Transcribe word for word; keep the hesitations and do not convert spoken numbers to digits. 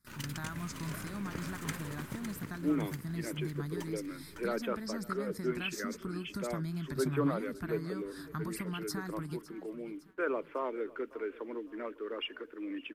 Comentábamos con CEOMA, que es la Confederación Estatal de Organizaciones de Mayores, que las empresas deben centrar sus productos también en personas mayores. Para ello han puesto en marcha el proyecto.